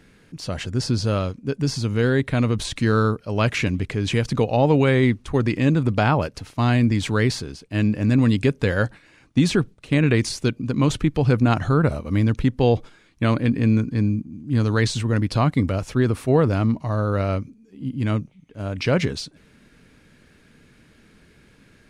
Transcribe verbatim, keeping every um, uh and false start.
Sasha, this is a this is a very kind of obscure election because you have to go all the way toward the end of the ballot to find these races, and and then when you get there, these are candidates that, that most people have not heard of. I mean, they're people, you know, in in, in you know the races we're going to be talking about. Three of the four of them are uh, you know uh, judges.